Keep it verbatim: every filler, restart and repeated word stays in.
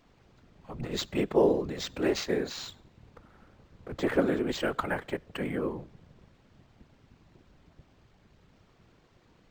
of these people, these places, particularly which are connected to you.